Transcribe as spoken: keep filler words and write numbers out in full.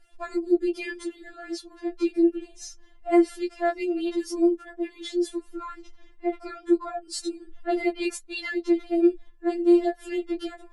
When you began to realize what had taken place, Elfric, having made his own preparations for flight, had come to Gardenstone and had expedited him when they had fled together.